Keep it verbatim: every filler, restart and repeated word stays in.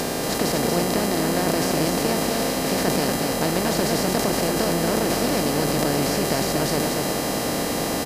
Es que se encuentran en una residencia, fíjate, al menos el sesenta por ciento no recibe ningún tipo de visitas, no sé, no sé.